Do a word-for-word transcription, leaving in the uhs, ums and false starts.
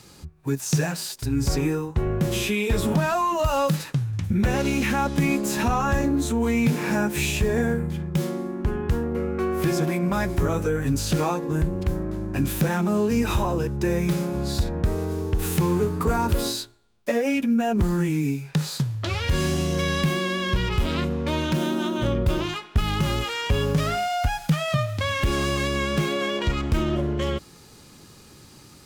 With zest and zeal, she is well loved. Many happy times we have shared, visiting my brother in Scotland, and family holidays. Photographs aid memories.